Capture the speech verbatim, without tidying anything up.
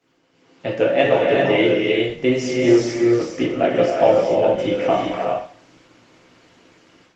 At the end of the day, this feels a bit like a storm in a teacup.